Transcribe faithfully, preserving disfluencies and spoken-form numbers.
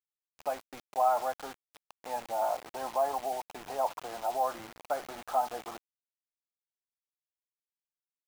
Safety Fly Records, and uh, they're available to help, and I've already been in contact with